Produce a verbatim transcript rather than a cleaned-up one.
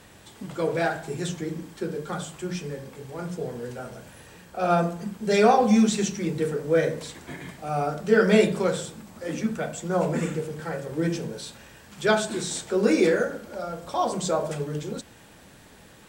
go back to history, to the Constitution in, in one form or another. Um, they all use history in different ways. Uh, there are many, of course, as you perhaps know, many different kinds of originalists. Justice Scalia uh, calls himself an originalist.